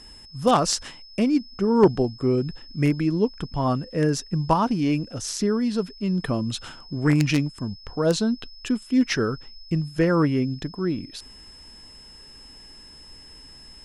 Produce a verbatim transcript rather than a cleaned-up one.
Thus, any durable good may be looked upon as embodying a series of incomes ranging from present to future in varying degrees.